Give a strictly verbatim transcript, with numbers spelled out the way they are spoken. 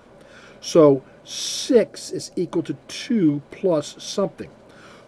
So six is equal to two plus something.